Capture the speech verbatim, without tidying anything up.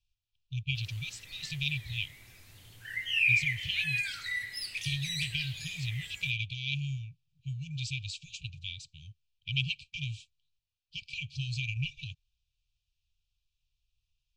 But Vegeta, what's the most of any player? And so if he, he learned that being crazy, we're looking at a guy who, who wouldn't just have his fish with the Vespa. I mean, he could have, he could have closed out a new one.